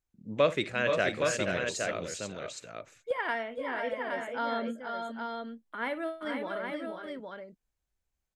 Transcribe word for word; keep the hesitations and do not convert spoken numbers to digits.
Buffy kind of tackles similar, similar, similar stuff. Yeah, yeah, yeah. It does. Um, um, um, I really, I wanted, I really wanted.